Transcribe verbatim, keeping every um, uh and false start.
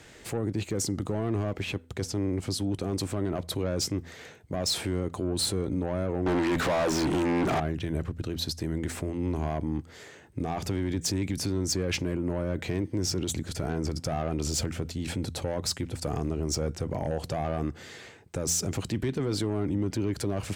Folge, die ich gestern begonnen habe. Ich habe gestern versucht anzufangen abzureißen, was für große Neuerungen wir quasi in all den Apple-Betriebssystemen gefunden haben. Nach der W W D C gibt es dann sehr schnell neue Erkenntnisse. Das liegt auf der einen Seite daran, dass es halt vertiefende Talks gibt, auf der anderen Seite aber auch daran, dass einfach die Beta-Versionen immer direkt danach